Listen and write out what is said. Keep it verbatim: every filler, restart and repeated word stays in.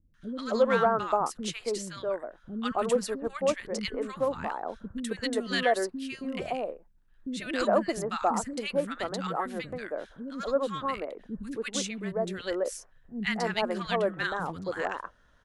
A little round box shaped silver, on which was her portrait in profile between the two letters Q A. She would open this box and take from it on her finger a little pomade with which she reddened her lips, and having colored her mouth would laugh.